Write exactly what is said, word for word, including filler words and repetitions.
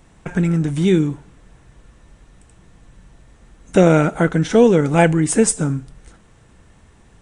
happening in the view, the our controller library system